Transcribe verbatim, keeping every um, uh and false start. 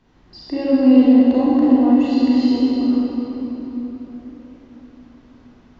первый рингтон понимающий собеседников